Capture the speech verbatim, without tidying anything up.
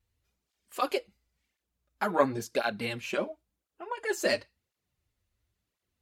Fuck it. I run this goddamn show. And like I said,